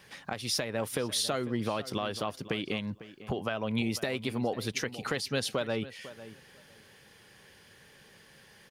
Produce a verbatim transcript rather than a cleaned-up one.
as you say, they'll feel so revitalised after beating Port Vale on New Year's Day, given what was a tricky Christmas where they